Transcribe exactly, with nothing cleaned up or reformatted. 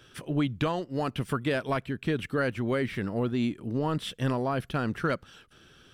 we don't want to forget, like your kid's graduation or the once-in-a-lifetime trip.